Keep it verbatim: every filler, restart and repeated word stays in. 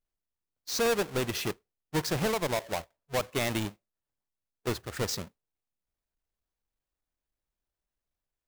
Servant leadership looks a hell of a lot like what Gandhi was professing.